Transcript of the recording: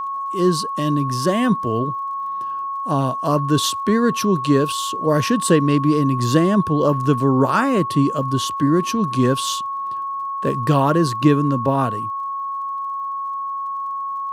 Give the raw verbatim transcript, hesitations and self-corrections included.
is an example uh, of the spiritual gifts, or I should say maybe an example of the variety of the spiritual gifts that God has given the body.